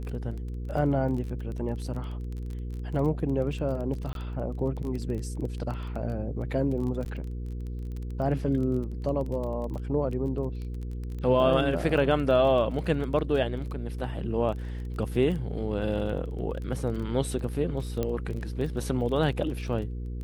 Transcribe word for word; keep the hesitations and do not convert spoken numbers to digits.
فكرة تانية. انا عندي فكرة تانية بصراحة. احنا ممكن يا باشا نفتح كوركينج سبيس، نفتح آه، مكان للمذاكرة. تعرف الطلبة مخنوقة اليومين دول، هو فاهم؟ فكرة جامدة. اه ممكن برضو يعني ممكن نفتح اللي هو كافيه و- ومثلا نص كافيه نص وركينج سبيس، بس الموضوع ده هيكلف شوية.